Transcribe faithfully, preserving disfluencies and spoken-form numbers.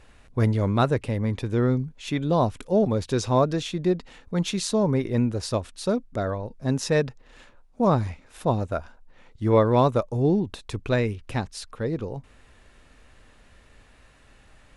When your mother came into the room, she laughed almost as hard as she did when she saw me in the soft soap barrel, and said, "Why, father, you are rather old to play cat's cradle."